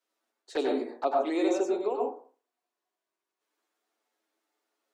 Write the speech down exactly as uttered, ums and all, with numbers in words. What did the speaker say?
चलिए अब क्लियर है सभी को।